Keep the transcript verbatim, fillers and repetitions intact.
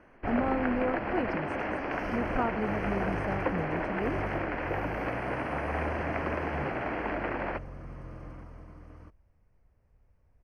Among your acquaintances, you probably have made himself known to you.